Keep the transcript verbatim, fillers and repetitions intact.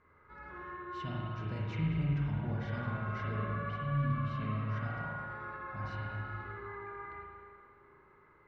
向只在秋天尝过沙枣果实的人拼命形容沙枣，画下